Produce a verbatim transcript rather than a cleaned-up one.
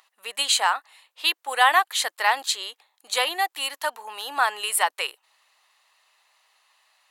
विदिशा ही पुराणाक्षत्रांची जैन तीर्थभूमी मानली जाते.